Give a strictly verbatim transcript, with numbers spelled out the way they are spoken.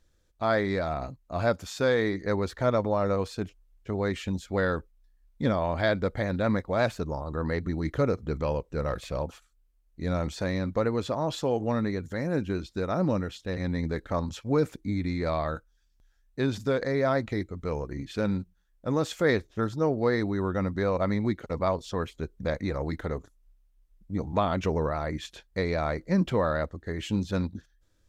I, uh, I'll have to say it was kind of one of those situations where, you know, had the pandemic lasted longer, maybe we could have developed it ourselves. You know what I'm saying? But it was also one of the advantages that I'm understanding that comes with E D R is the A I capabilities. And, and let's face it, there's no way we were going to be able, I mean, we could have outsourced it that, you know, we could have, you know, modularized A I into our applications and